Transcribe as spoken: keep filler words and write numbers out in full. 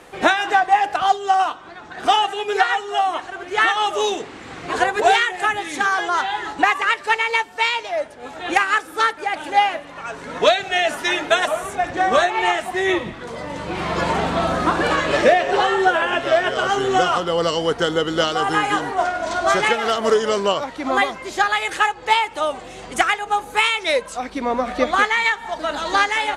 هذا بيت الله، خافوا من الله، خافوا. يخرب دياركم ان شاء الله، ما زعلكم الا بفالت يا عصات يا كلاب. وين ياسين بس؟ وين ياسين؟ بيت الله هذا بيت الله. لا حول ولا قوة الا بالله العظيم. شكلنا الامر الى الله. احكي ماما. ان شاء الله يخرب بيتهم، يجعلهم بفالت. احكي ماما احكي. الله لا ينفقهم، الله لا ينفقهم.